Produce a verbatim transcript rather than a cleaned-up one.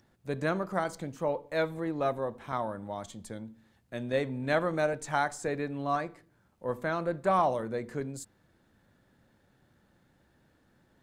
The Democrats control every lever of power in Washington, and they've never met a tax they didn't like or found a dollar they couldn't